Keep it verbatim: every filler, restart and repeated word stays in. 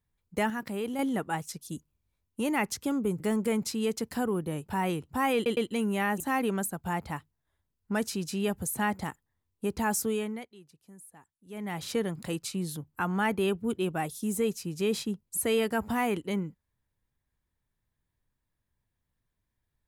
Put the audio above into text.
don haka ya lallaɓa ciki. Yana cikin bin ganganci ya ci karo da fayil. Fayil ɗin ya sare masa fata. Maciji ya fusata, ya taso ya naɗe jikinsa yana shirin kai cizo, amma da ya buɗe baki zai cije shi sai ya ga fayil ɗin